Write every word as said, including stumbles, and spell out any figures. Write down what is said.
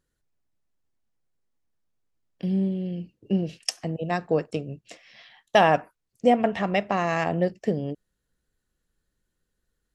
อืมอืมอันนี้น่ากลัวจริงแต่เนี่ยมันทำให้ปานึกถึง